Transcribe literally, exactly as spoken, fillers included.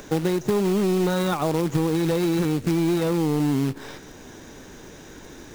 ثم يعرج إليه في يوم